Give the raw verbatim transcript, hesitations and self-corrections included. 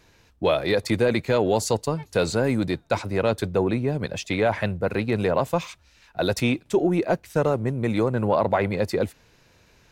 ويأتي ذلك وسط تزايد التحذيرات الدولية من اجتياح بري لرفح التي تؤوي أكثر من مليون وأربعمائة ألف